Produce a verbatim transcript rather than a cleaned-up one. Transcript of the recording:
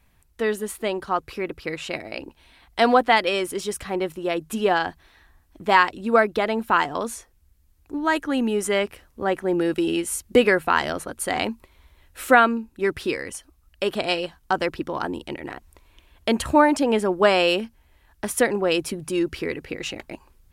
there's this thing called peer-to-peer sharing. And what that is is just kind of the idea that you are getting files, likely music, likely movies, bigger files, let's say, from your peers, aka other people on the internet. And torrenting is a way, a certain way to do peer-to-peer sharing.